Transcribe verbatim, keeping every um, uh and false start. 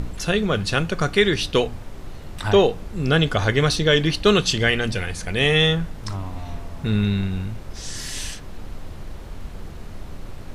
最後までちゃんと書ける人と何か励ましがいる人の違いなんじゃないですかね。あうん